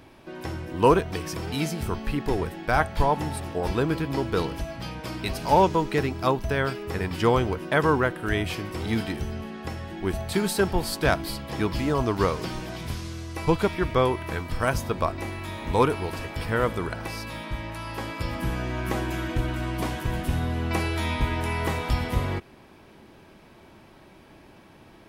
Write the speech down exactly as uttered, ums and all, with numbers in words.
Loadit makes it easy for people with back problems or limited mobility. It's all about getting out there and enjoying whatever recreation you do. With two simple steps, you'll be on the road. Hook up your boat and press the button. Loadit will take care of the rest.